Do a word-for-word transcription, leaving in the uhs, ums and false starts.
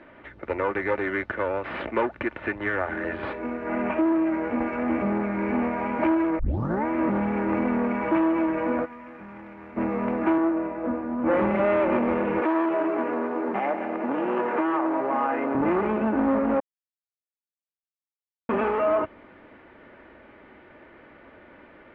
With an oldie-goldie recall, smoke gets in your eyes.